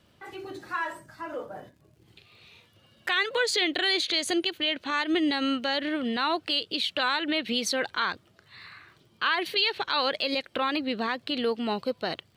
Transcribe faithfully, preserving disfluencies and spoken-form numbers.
कुछ खास खबरों पर। कानपुर सेंट्रल स्टेशन के प्लेटफार्म नंबर नौ के स्टॉल में भीषण आग। आरपीएफ और इलेक्ट्रॉनिक विभाग के लोग मौके पर